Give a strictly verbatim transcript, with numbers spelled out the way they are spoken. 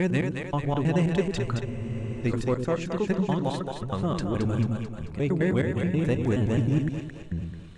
There, there, on head to tickle. They were first on the where they will